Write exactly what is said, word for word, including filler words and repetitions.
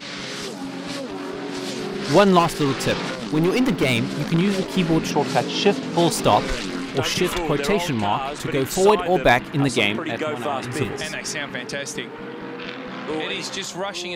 One last little tip. When you're in the game, you can use the keyboard shortcut Shift full stop or Shift quotation mark to go forward or back in the game at one hour intervals. And they sound fantastic. And he's just rushing